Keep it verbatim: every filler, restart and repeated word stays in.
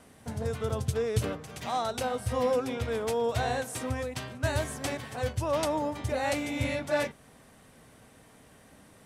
ربنا على ظلم وقسوة ناس بنحبهم جايبك